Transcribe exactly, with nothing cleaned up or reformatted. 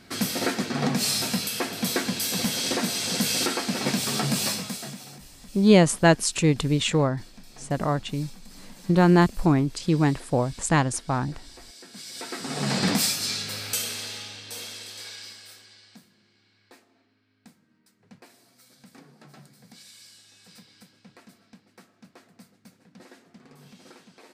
"Yes, that's true, to be sure," said Archie, and on that point he went forth satisfied.